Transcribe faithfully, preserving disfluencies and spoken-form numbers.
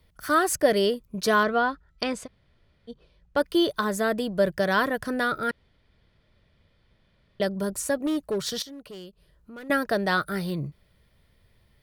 ख़ासि करे जारवा ऐं सैनिक पकी आज़ादी बरक़रार रखंदा आहिनि ऐं लॻभॻ सभिनी कोशिशुनि खे मना कंदा आहिनि।